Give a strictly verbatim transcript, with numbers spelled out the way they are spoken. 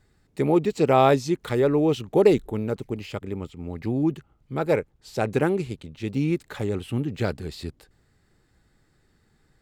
تِمَو دِژ راے زِ خیل اوس گۄڈَے کُنہِ نتہٕ کُنہِ شکلہِ منٛز موٗجوٗد، مگر سدرنگ ہٮ۪کہِ جدید خیل سُنٛد جد ٲسِتھ۔